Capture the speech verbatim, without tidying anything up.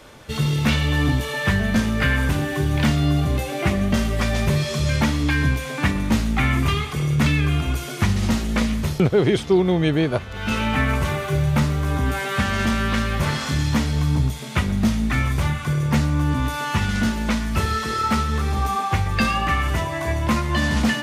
No he visto uno en mi vida.